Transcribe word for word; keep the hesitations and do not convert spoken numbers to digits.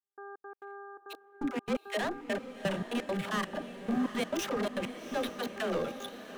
El projecte tenia el far un model sobre la vida dels pescadors.